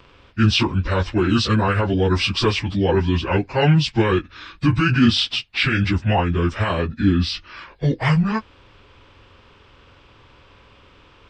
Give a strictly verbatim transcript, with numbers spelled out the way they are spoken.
in certain pathways, and I have a lot of success with a lot of those outcomes, but the biggest change of mind I've had is, oh, I'm not